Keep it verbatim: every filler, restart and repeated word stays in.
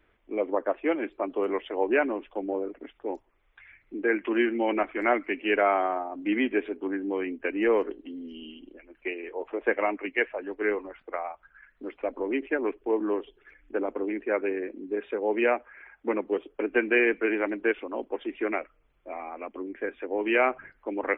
las vacaciones, tanto de los segovianos como del resto del turismo nacional que quiera vivir ese turismo de interior y en el que ofrece gran riqueza, yo creo, nuestra nuestra provincia, los pueblos de la provincia de, de Segovia. Bueno, pues pretende precisamente eso, ¿no? Posicionar a la provincia de Segovia como